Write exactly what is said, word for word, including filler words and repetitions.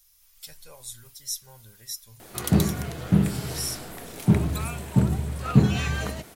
quatorze lotissement de l'Eston, zéro neuf, cent.